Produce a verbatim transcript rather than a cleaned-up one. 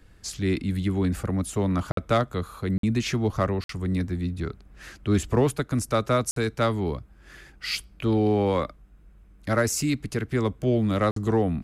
и в его информационных атаках ни до чего хорошего не доведет. То есть просто констатация того, что Россия потерпела полный разгром